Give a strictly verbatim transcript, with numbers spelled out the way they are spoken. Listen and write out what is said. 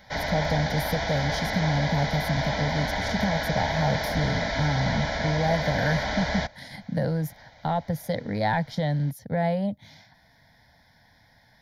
It's called Don't Just Sit There, and she's coming on the podcast in a couple of weeks, but she talks about how to um, weather those opposite reactions, right?